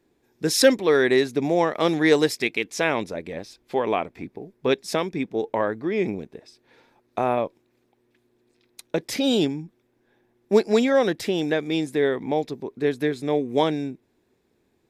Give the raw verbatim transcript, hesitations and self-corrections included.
The simpler it is, the more unrealistic it sounds, I guess, for a lot of people. But some people are agreeing with this. Uh, a team, when, when you're on a team, that means there are multiple, there's, there's no one